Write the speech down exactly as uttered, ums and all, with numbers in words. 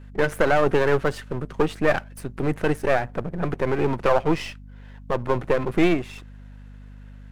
يا اسطى القهوه دي غريبه فشخ، كان بتخش لا ستمية فارس قاعد. طب يا جدعان بتعملوا ايه؟ ما بتروحوش؟ ما ب- ما بتعملوا فيش